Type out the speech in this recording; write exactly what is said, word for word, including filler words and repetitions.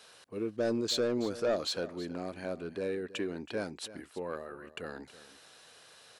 would have been the same with us had we not had a day or two in tents before our return.